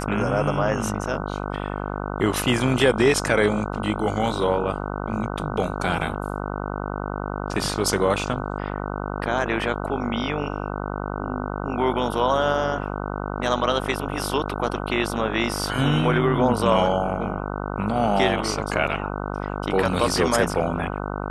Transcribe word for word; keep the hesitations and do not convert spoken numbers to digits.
Mas ah, nada mais assim, sabe? eu fiz um dia desse, cara, um de gorgonzola. Muito bom, cara. Não sei se você gosta. Cara, eu já comi um, um, um gorgonzola. Minha namorada fez um risoto quatro queijos uma vez com molho Hum, gorgonzola. Com no- queijo Nossa, gorgonzola. cara. Pô, Fica no top risoto é demais, bom, cara. né?